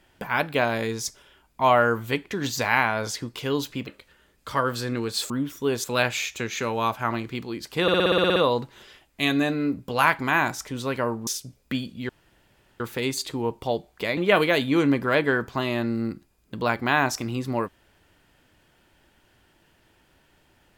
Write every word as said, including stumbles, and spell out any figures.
bad guys are Victor Zsasz, who kills people, carves into his ruthless flesh to show off how many people he's killed, and then Black Mask, who's like a beat your, your face to a pulp gang. Yeah, we got Ewan McGregor playing the Black Mask, and he's more